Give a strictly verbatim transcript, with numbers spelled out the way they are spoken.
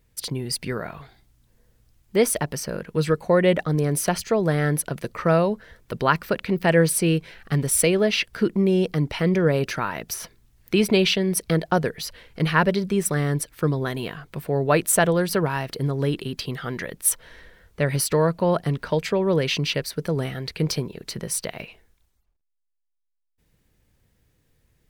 News Bureau. This episode was recorded on the ancestral lands of the Crow, the Blackfoot Confederacy, and the Salish, Kootenai, and Pend Oreille tribes. These nations and others inhabited these lands for millennia before white settlers arrived in the late eighteen hundreds. Their historical and cultural relationships with the land continue to this day.